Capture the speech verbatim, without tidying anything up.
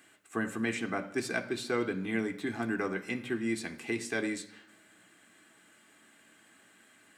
For information about this episode and nearly two hundred other interviews and case studies,